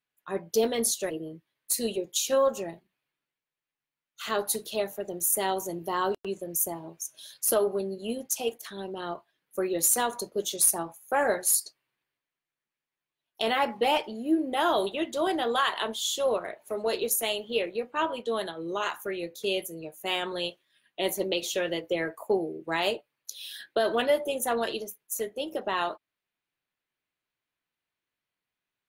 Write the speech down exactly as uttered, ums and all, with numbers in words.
are demonstrating to your children how to care for themselves and value themselves. So when you take time out for yourself to put yourself first, and I bet you know you're doing a lot, I'm sure, from what you're saying here. You're probably doing a lot for your kids and your family and to make sure that they're cool, right? But one of the things I want you to, to think about